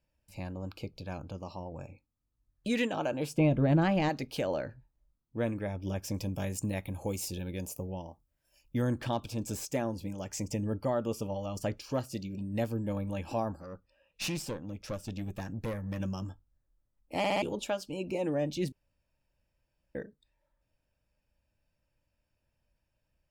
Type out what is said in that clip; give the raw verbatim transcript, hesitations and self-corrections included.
handle and kicked it out into the hallway. You do not understand, Ren. I had to kill her. Ren grabbed Lexington by his neck and hoisted him against the wall. Your incompetence astounds me, Lexington. Regardless of all else, I trusted you to never knowingly harm her. She certainly trusted you with that bare minimum. Eh, you will trust me again, Ren. She's...